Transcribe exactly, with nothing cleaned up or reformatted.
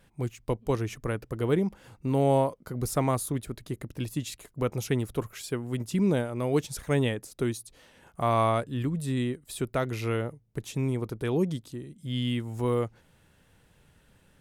Мы чуть попозже еще про это поговорим, но как бы сама суть вот таких капиталистических как бы отношений, вторгшихся в интимное, она очень сохраняется. То есть а, люди все так же подчинены вот этой логике, и в